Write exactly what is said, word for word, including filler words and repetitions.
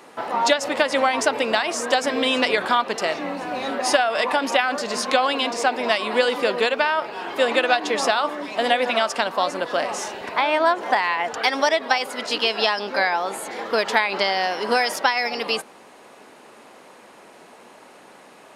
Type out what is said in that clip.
Just because you're wearing something nice doesn't mean that you're competent. So it comes down to just going into something that you really feel good about, feeling good about yourself, and then everything else kind of falls into place. I love that. And what advice would you give young girls who are trying to, who are aspiring to be